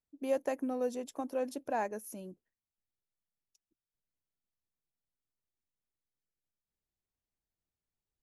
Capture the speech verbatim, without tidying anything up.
Biotecnologia de controle de pragas, sim.